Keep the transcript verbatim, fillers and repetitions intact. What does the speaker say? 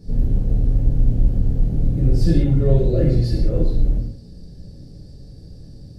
In the city, we grow the lazy seagulls.